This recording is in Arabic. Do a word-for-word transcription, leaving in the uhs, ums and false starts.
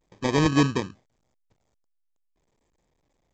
ده جامد جدا.